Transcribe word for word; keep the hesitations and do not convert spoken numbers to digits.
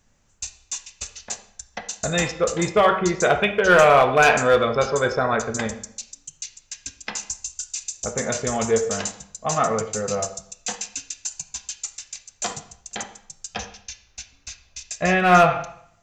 And these these star keys, I think they're uh, Latin rhythms. That's what they sound like to me. I think that's the only difference. I'm not really sure though. And uh,